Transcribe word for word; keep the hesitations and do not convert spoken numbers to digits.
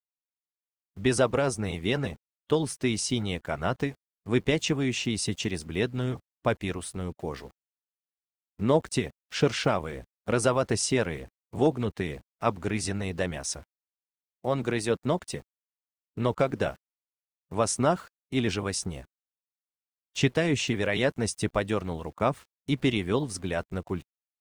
Безобразные вены, толстые синие канаты, выпячивающиеся через бледную, папирусную кожу. Ногти шершавые, розовато-серые, вогнутые, обгрызенные до мяса. Он грызет ногти? Но когда? Во снах или же во сне? Читающий вероятности подернул рукав и перевел взгляд на куль.